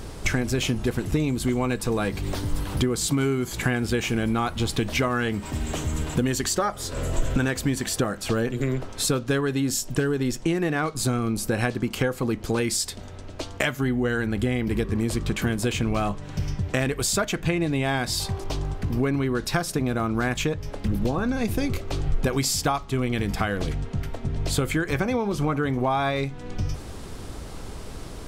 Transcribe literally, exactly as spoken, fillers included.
transition different themes, we wanted to like do a smooth transition and not just a jarring, the music stops, the next music starts, right? Mm-hmm. So there were these there were these in and out zones that had to be carefully placed everywhere in the game to get the music to transition well. And it was such a pain in the ass when we were testing it on Ratchet one, I think, that we stopped doing it entirely. So if you're if anyone was wondering why